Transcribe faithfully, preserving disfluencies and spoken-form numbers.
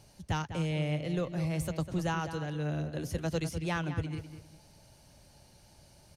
Eh, lo, è stato accusato dal, dall'osservatorio siriano per i diritti